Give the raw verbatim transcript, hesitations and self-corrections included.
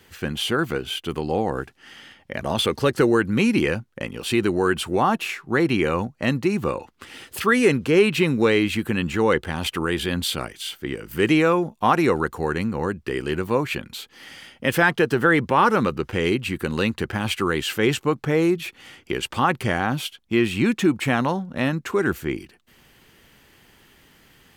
and service to the Lord. And also click the word media, and you'll see the words watch, radio, and Devo. Three engaging ways you can enjoy Pastor Ray's insights via video, audio recording, or daily devotions. In fact, at the very bottom of the page, you can link to Pastor Ray's Facebook page, his podcast, his YouTube channel, and Twitter feed.